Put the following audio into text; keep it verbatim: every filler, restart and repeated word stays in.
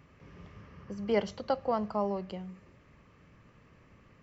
сбер что такое онкология